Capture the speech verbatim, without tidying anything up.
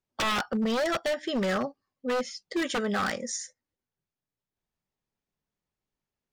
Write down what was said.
are a male and female with two juveniles.